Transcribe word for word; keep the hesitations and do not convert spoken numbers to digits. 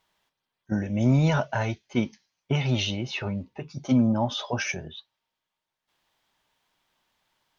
Le menhir a été érigé sur une petite éminence rocheuse.